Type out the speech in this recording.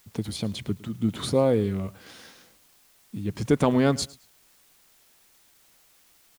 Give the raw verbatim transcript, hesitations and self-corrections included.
peut-être aussi un petit peu de tout, de tout ça. Et il euh, y a peut-être un moyen de